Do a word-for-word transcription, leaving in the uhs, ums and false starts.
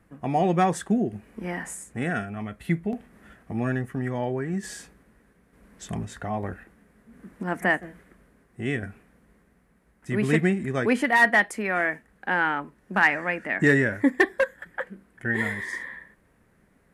I'm all about school. Yes. Yeah, and I'm a pupil. I'm learning from you always. So I'm a scholar. Love that. Yeah. Do you we believe should, me? You like? We should add that to your um, bio right there. Yeah, yeah. Very nice.